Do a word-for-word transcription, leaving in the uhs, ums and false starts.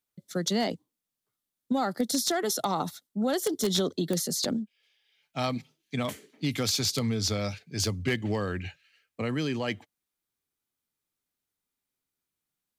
for today. Mark, to start us off, what is a digital ecosystem? Um, you know, ecosystem is a is a big word, but I really like